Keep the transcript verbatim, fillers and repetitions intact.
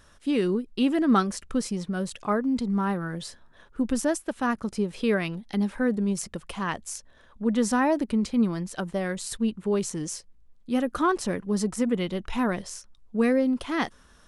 Few, even amongst Pussy's most ardent admirers, who possess the faculty of hearing and have heard the music of cats, would desire the continuance of their sweet voices. Yet a concert was exhibited at Paris, wherein cats